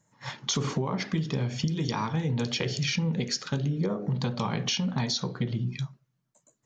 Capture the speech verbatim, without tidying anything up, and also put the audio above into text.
Zuvor spielte er viele Jahre in der tschechischen Extraliga und der deutschen Eishockeyliga.